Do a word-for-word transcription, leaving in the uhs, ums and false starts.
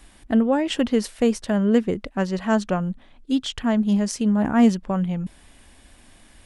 And why should his face turn livid, as it has done, each time he has seen my eyes upon him?